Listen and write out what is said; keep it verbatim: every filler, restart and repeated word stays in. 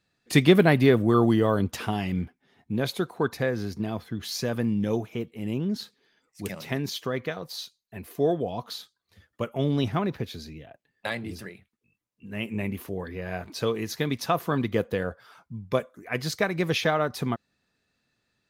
To give an idea of where we are in time, Nestor Cortes is now through seven no-hit innings He's with ten strikeouts and four walks, but only how many pitches is he at? ninety-three. ninety-four, yeah. So it's going to be tough for him to get there. But I just got to give a shout out to my